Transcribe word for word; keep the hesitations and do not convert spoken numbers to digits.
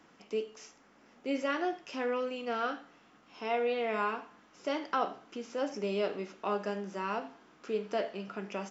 Designer Carolina Herrera sent out pieces layered with organza printed in contrasting